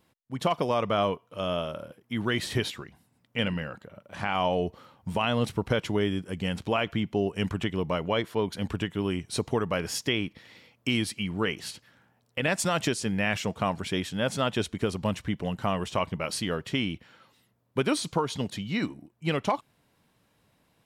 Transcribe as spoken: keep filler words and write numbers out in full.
we talk a lot about uh, erased history in America, how violence perpetuated against black people, in particular by white folks, and particularly supported by the state, is erased. And that's not just in national conversation. That's not just because a bunch of people in Congress talking about C R T, but this is personal to you. You know, talk